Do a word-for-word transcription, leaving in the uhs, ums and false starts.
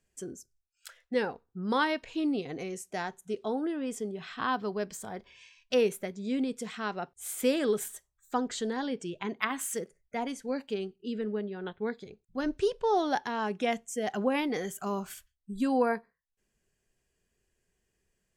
No, my opinion is that the only reason you have a website is that you need to have a sales functionality and asset that is working even when you're not working. When people uh, get uh, awareness of your